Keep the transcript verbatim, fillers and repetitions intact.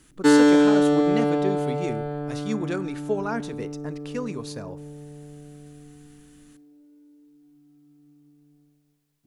But such a house would never do for you, as you would only fall out of it and kill yourself.